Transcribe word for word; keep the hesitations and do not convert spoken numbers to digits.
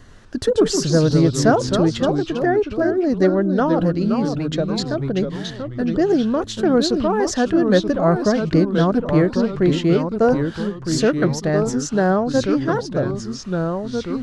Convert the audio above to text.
The two were civility itself to each other, but very plainly they were not at ease in each other's company, and Billy, much to her surprise, had to admit that Arkwright did not appear to appreciate the circumstances now that he had them.